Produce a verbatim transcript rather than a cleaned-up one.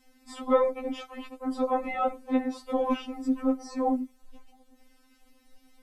Zugang entsprechend unserer realen historischen Situation.